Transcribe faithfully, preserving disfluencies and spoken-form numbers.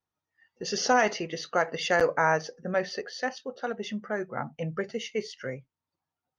The Society described the show as "the most successful television programme in British history".